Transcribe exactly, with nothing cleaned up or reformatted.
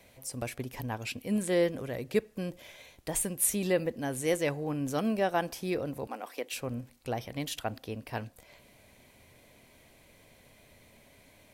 zum Beispiel die Kanarischen Inseln oder Ägypten. Das sind Ziele mit einer sehr, sehr hohen Sonnengarantie und wo man auch jetzt schon gleich an den Strand gehen kann.